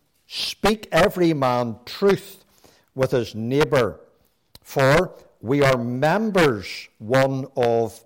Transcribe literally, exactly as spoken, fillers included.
Speak every man truth with his neighbour, for we are members one of